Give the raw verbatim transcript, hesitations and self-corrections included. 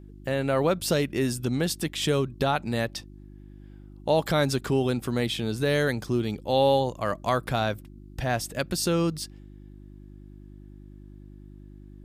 And our website is the mystic show dot net. All kinds of cool information is there, including all our archived past episodes.